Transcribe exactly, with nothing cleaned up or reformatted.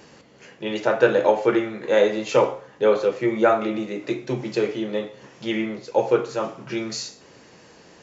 Then they started like offering uh, as in shop. There was a few young ladies. They take two picture with him, then give him offered some drinks.